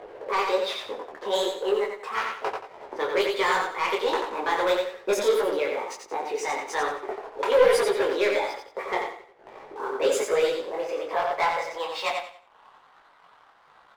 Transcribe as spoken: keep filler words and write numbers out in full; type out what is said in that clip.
package came in the pack. So great job packaging. And by the way, this came from GearBest. That's who sent it. So if you order something from GearBest, um, basically, let me see the code that this can't ship.